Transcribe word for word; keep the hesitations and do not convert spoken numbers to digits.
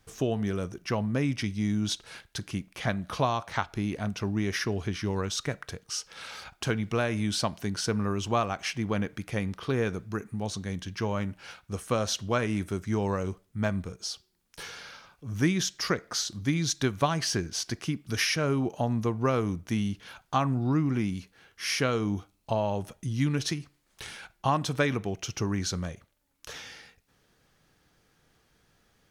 formula that John Major used to keep Ken Clarke happy and to reassure his Eurosceptics. Tony Blair used something similar as well, actually, when it became clear that Britain wasn't going to join the first wave of Euro members. These tricks, these devices to keep the show on the road, the unruly show of unity, aren't available to Theresa May.